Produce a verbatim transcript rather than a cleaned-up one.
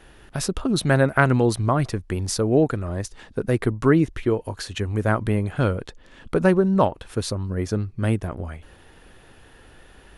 I suppose men and animals might have been so organised that they could breathe pure oxygen without being hurt, but they were not, for some reason, made that way.